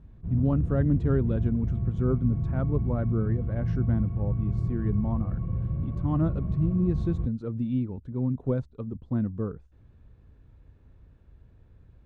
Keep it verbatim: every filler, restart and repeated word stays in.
In one fragmentary legend which was preserved in the tablet library of Ashurbanipal, the Assyrian monarch, Etana obtained the assistance of the eagle to go in quest of the plant of birth.